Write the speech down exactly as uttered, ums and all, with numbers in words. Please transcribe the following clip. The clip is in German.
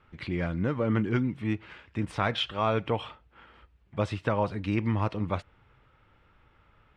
erklären, ne? Weil man irgendwie den Zeitstrahl doch, was sich daraus ergeben hat und was